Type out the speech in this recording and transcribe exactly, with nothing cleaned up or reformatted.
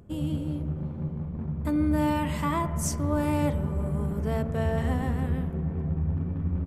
and their hats were all the bird.